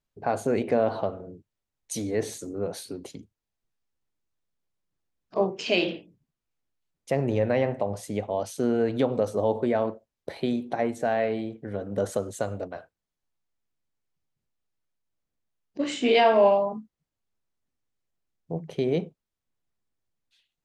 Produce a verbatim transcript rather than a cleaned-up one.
它是一个很结实的实体。OK，像你的那样东西哦，是用的时候会要佩戴在人的身上的吗？不需要哦。OK，